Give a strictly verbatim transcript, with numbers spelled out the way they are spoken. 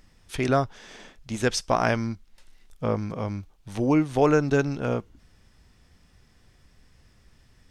Fehler, die selbst bei einem ähm, ähm, wohlwollenden äh,